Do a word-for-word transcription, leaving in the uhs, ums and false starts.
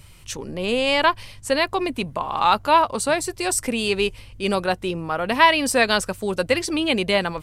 Sen har jag kommit tillbaka och så har jag suttit och skrivit i några timmar och det här insåg jag ganska fort att det är liksom ingen idé när man